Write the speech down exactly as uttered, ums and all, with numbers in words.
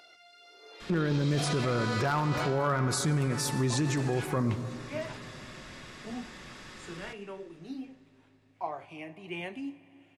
You're in the midst of a downpour. I'm assuming it's residual from... Yeah. So now you know what we need. Our handy dandy